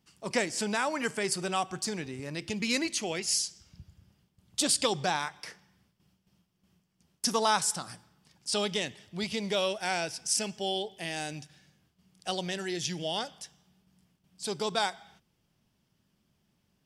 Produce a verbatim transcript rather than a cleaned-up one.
Okay, so now when you're faced with an opportunity, and it can be any choice, just go back to the last time. So again, we can go as simple and elementary as you want. So go back.